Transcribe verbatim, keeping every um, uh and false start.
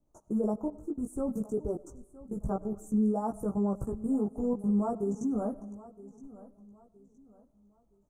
et à la contribution du Québec. Des travaux similaires seront entrepris au cours du mois de juin